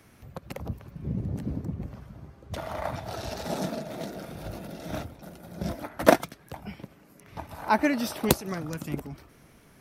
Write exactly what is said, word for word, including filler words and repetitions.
I could have just twisted my left ankle.